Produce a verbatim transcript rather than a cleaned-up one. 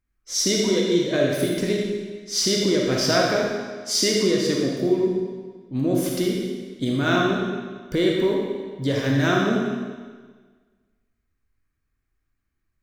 siku ya Eid al-Fitri, siku ya Pasaka, siku ya sikukuu, mufti, imamu, pepo, jahanamu,